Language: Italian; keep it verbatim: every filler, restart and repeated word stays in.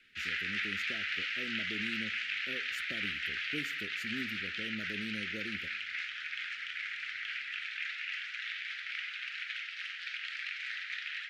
si è tenuto in scacco Emma Bonino, è sparito. Questo significa che Emma Bonino è guarita.